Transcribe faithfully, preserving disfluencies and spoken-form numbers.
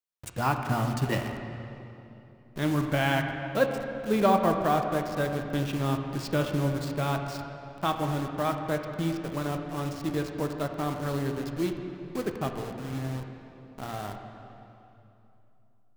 dot com today. And we're back. Let's lead off our prospect segment, finishing off discussion over Scott's top one hundred prospects piece that went up on C B S Sports dot com earlier this week with a couple of emails. Uh,